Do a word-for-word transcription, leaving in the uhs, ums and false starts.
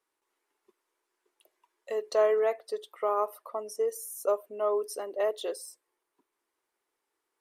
A directed graph consists of nodes and edges.